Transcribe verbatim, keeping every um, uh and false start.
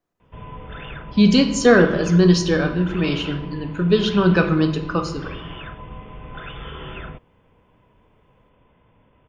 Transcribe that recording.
He did serve as Minister of Information in the Provisional Government of Kosovo.